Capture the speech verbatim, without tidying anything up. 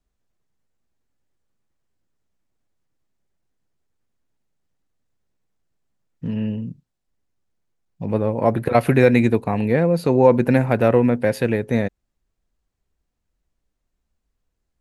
हम्म। अब बताओ, अभी ग्राफिक डिजाइनिंग की तो काम गया है बस, वो अब इतने हजारों में पैसे लेते हैं।